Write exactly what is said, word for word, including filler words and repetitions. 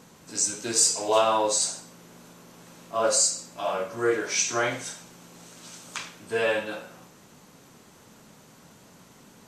is that this allows us uh, greater strength than